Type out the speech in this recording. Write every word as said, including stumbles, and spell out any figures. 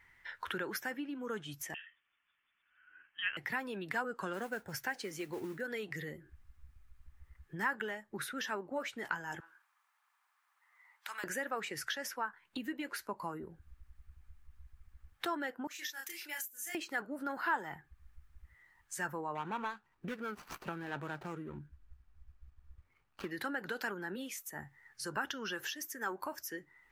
które ustawili mu rodzice. Na ekranie migały kolorowe postacie z jego ulubionej gry. Nagle usłyszał głośny alarm. Tomek zerwał się z krzesła i wybiegł z pokoju. Tomek, musisz natychmiast zejść na główną halę, zawołała mama, biegnąc w stronę laboratorium. Kiedy Tomek dotarł na miejsce, zobaczył, że wszyscy naukowcy